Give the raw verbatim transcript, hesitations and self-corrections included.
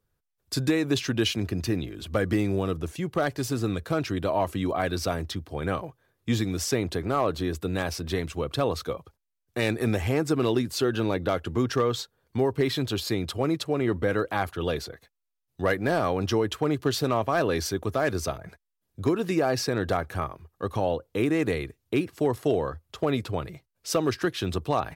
Today, this tradition continues by being one of the few practices in the country to offer you iDesign two point oh, using the same technology as the NASA James Webb Telescope. And in the hands of an elite surgeon like Doctor Boutros, more patients are seeing twenty twenty or better after LASIK. Right now, enjoy twenty percent off eye LASIK with iDesign. Go to the eye center dot com or call eight eight eight, eight four four, two zero two zero. Some restrictions apply.